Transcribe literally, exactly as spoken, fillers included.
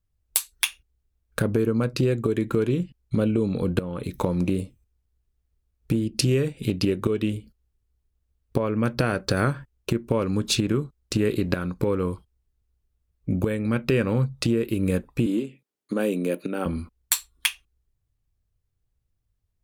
Kabedo ma tye godi godi ma lum odongo i komgi. Pii tye i dye godi. Pol matar tar ki pol mucidu tye i dan polo. Gweng matino tye i nget pii ma i nget nam.